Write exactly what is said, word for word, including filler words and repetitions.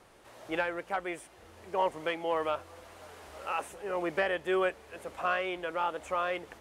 You know, recovery's gone from being more of a, uh, you know, we better do it, it's a pain, I'd rather train.